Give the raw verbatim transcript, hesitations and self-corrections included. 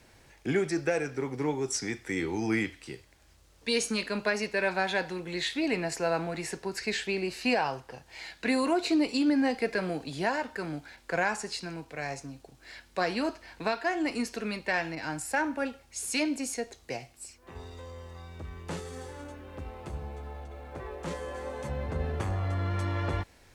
Люди дарят друг другу цветы, улыбки. Песня композитора Важа Дурглишвили на слова Мориса Пуцхишвили «Фиалка» приурочена именно к этому яркому, красочному празднику. Поет вокально-инструментальный ансамбль «семьдесят пять».